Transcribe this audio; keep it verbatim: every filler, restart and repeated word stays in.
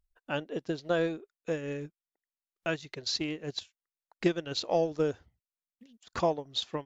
and it is now, uh, as you can see, it's given us all the columns from